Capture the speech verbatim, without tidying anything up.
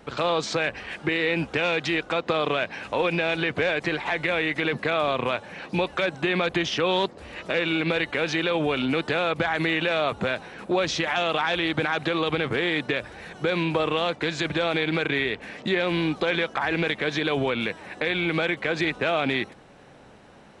خاص بإنتاج قطر. هنا لفئة الحقائق الإبكار مقدمة الشوط المركزي الأول. نتابع ميلاف وشعار علي بن عبد الله بن فهيد بن براك الزبداني المري ينطلق على المركز الأول. المركز الثاني